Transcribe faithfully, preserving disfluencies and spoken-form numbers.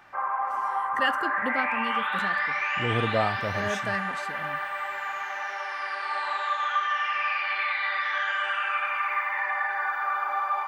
Krátkodobá paměť je v pořádku. Dlouhodobá, to je horší. To je horší, ano.